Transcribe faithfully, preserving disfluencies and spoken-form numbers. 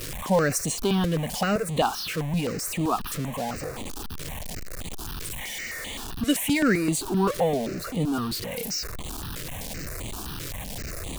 Chorus to stand in the cloud of dust her wheels threw up from the gravel. The Furies were old in those days.